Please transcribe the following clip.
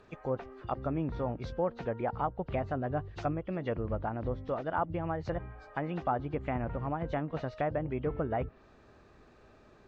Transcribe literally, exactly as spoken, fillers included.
कुछ upcoming song sports गड्डिया आपको कैसा लगा कमेंट में जरूर बताना दोस्तों। अगर आप भी हमारे साथ हनी सिंह पाजी के फैन हो तो हमारे चैनल को सब्सक्राइब एंड वीडियो को लाइक